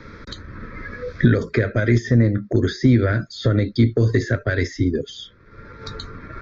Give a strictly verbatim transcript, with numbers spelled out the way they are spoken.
Los que aparecen en "cursiva" son equipos desaparecidos.